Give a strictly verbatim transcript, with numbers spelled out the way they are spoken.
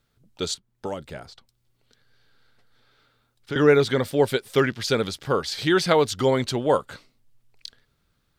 this broadcast. Figueiredo's going to forfeit thirty percent of his purse. Here's how it's going to work.